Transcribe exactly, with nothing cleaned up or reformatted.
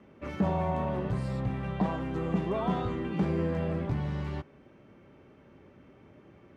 Falls on the wrong year.